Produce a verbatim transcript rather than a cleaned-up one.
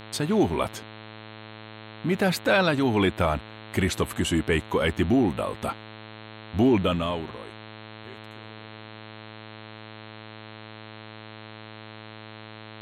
Sä juhlat. Mitäs täällä juhlitaan? Kristoff kysyi peikkoäiti Buldalta. Bulda nauroi.